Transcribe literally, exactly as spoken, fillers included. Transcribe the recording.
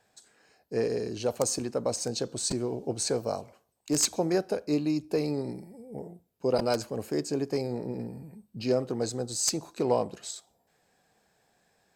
é, já facilita bastante, é possível observá-lo. Esse cometa, ele tem, por análise que foram feitas, ele tem um diâmetro mais ou menos de cinco quilômetros.